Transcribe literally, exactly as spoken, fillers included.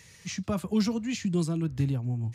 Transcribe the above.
Je suis pas. Aujourd'hui, je suis dans un autre délire, Momo.